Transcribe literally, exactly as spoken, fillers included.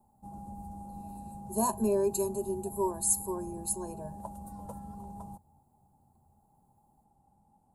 That marriage ended in divorce four years later.